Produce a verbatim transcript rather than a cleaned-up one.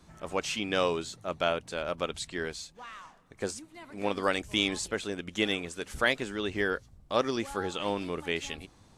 of what she knows about uh, about Obscurus. Because one of the running themes, especially in the beginning, is that Frank is really here utterly for his own motivation. He,